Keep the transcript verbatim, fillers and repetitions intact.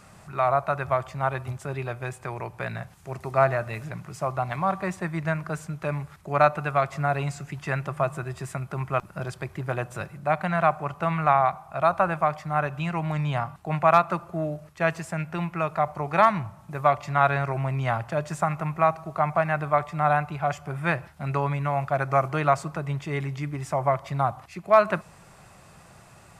la rata de vaccinare din țările vest-europene, Portugalia, de exemplu, sau Danemarca, este evident că suntem cu o rată de vaccinare insuficientă față de ce se întâmplă în respectivele țări. Dacă ne raportăm la rata de vaccinare din România, comparată cu ceea ce se întâmplă ca program de vaccinare în România, ceea ce s-a întâmplat cu campania de vaccinare anti-H P V în două mii nouă, în care doar doi la sută din cei eligibili s-au vaccinat, și cu alte